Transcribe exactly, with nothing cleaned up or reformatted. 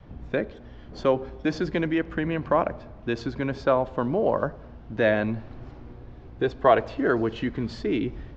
thick. So this is going to be a premium product. This is going to sell for more than this product here, which you can see